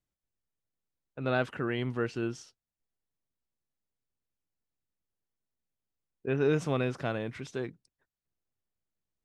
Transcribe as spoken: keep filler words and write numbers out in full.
And then I have Kareem versus. This, this one is kind of interesting.